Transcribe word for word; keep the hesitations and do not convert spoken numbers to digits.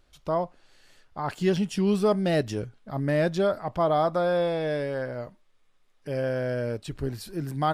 tal. Aqui a gente usa a média. A média, a parada é... é tipo, eles, eles